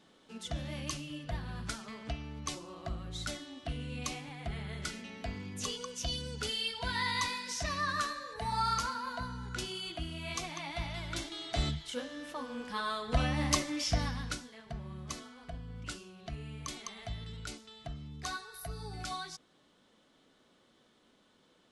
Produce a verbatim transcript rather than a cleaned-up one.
吹到我身边，轻轻地吻上我的脸，春风它吻上了我的脸，告诉我